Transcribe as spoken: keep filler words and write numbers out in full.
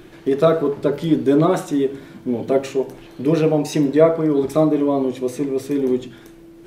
І так, от такі династії. Ну, так що дуже вам всім дякую, Олександр Іванович, Василь Васильович.